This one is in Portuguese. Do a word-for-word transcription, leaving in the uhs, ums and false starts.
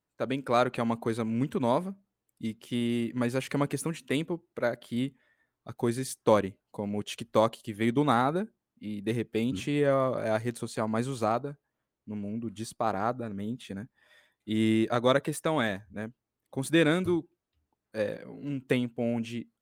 Tá bem claro que é uma coisa muito nova e que mas acho que é uma questão de tempo para que a coisa estoure, como o TikTok que veio do nada e de Hum. repente é a é a rede social mais usada no mundo disparadamente, né. E agora a questão é, né, considerando, eh, um tempo onde